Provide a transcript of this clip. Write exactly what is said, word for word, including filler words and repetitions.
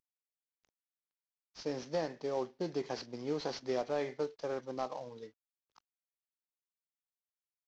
Since then the old building has been used as the arrival terminal only.